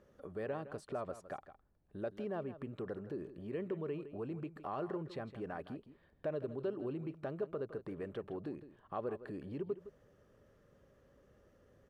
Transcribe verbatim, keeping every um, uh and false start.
Vera Caslavska லத்தீனாவை பின்தொடர்ந்து இரண்டு முறை ஒலிம்பிக் ஆல்ரவுண்ட் சாம்பியனாகி தனது முதல் ஒலிம்பிக் தங்கப்பதக்கத்தை வென்றபோது அவருக்கு இருபது